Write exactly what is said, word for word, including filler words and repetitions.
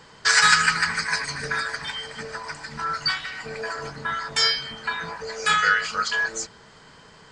The very first ones.